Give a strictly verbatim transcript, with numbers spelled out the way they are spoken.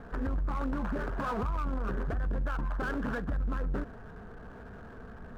You found you get so wrong. Better pick up, son, cause it just might be.